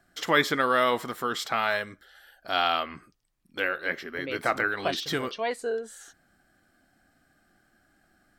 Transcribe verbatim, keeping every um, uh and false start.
twice in a row for the first time. Um, they're actually they, they thought they were going to lose two choices.